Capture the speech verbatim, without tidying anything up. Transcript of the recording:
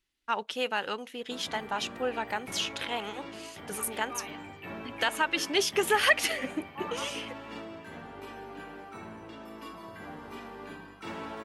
Ah, okay, weil irgendwie riecht dein Waschpulver ganz streng. Das ist ein ganz... Das habe ich nicht gesagt.